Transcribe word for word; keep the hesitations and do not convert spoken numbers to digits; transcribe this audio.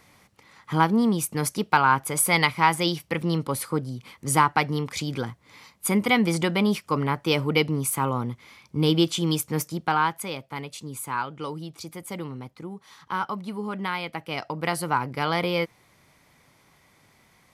Hlavní místnosti paláce se nacházejí v prvním poschodí, v západním křídle. Centrem vyzdobených komnat je hudební salon. Největší místností paláce je taneční sál, dlouhý třicet sedm metrů, a obdivuhodná je také obrazová galerie